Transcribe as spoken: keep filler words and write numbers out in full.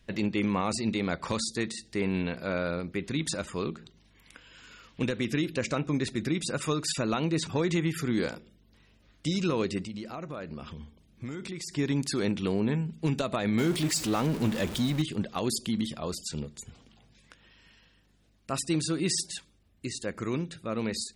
in dem Maß, in dem er kostet, den äh, Betriebserfolg. Und der, Betrieb, der Standpunkt des Betriebserfolgs verlangt es heute wie früher, die Leute, die die Arbeit machen, möglichst gering zu entlohnen und dabei möglichst lang und ergiebig und ausgiebig auszunutzen. Dass dem so ist, ist der Grund, warum es